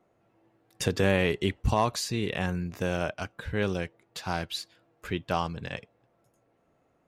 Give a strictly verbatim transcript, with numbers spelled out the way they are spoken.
Today, epoxy and the acrylic types predominate.